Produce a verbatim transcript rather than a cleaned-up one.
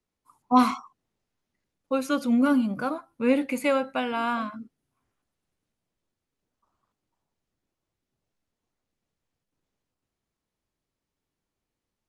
와. 벌써 종강인가? 왜 이렇게 세월 빨라.